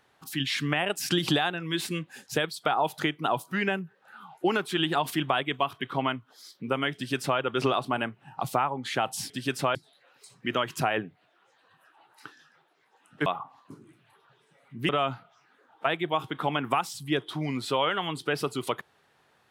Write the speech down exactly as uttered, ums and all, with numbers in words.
viel schmerzlich lernen müssen, selbst bei Auftritten auf Bühnen und natürlich auch viel beigebracht bekommen. Und da möchte ich jetzt heute ein bisschen aus meinem Erfahrungsschatz, die ich jetzt heute mit euch teilen. Wieder beigebracht bekommen, was wir tun sollen, um uns besser zu verkaufen.